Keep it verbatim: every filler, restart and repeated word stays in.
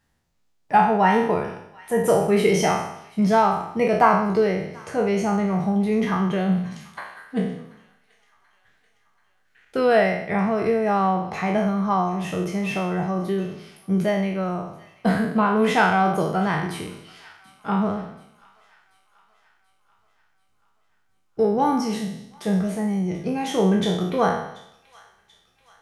然后玩一会儿再走回学校。你知道那个大部队特别像那种红军长征。对，然后又要排得很好，手牵手，然后就你在那个马路上，然后走到哪里去，然后我忘记是整个三年级，应该是我们整个段。